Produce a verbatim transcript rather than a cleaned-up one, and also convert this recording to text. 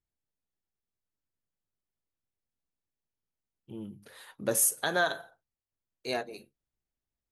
مم. بس انا يعني